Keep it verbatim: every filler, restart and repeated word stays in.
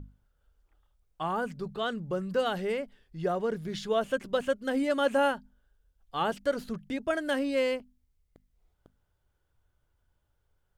आज दुकान बंद आहे यावर विश्वासच बसत नाहीये माझा! आज तर सुट्टी पण नाहीये.